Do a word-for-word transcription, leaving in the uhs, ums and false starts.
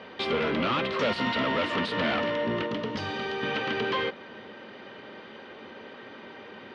that are not present in a reference map.